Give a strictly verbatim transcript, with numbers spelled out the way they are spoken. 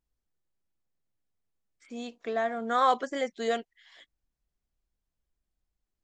Sí, claro, no, pues el estudio